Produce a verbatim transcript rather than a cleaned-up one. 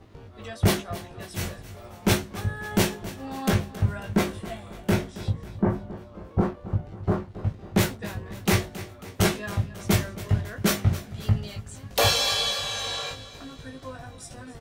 We just went shopping yesterday.